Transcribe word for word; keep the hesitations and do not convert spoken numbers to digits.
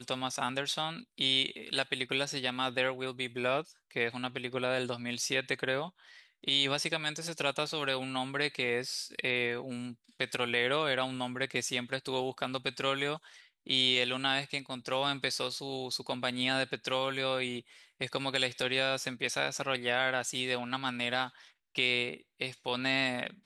Thomas Anderson y la película se llama There Will Be Blood, que es una película del dos mil siete creo, y básicamente se trata sobre un hombre que es eh, un petrolero, era un hombre que siempre estuvo buscando petróleo y él una vez que encontró empezó su, su compañía de petróleo y es como que la historia se empieza a desarrollar así de una manera que expone